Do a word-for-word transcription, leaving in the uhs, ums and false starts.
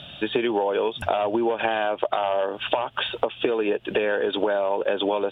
the City Royals. Uh, we will have our Fox affiliate there as well, as well as